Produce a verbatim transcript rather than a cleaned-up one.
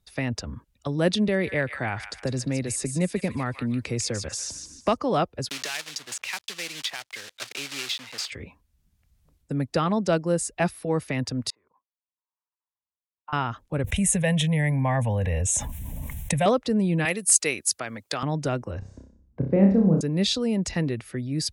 Phantom, a legendary aircraft that has made a significant mark in U K service. Buckle up as we dive into this captivating chapter of aviation history. The McDonnell Douglas F four Phantom two. Ah, what a piece of engineering marvel it is. Developed in the United States by McDonnell Douglas, the Phantom was initially intended for use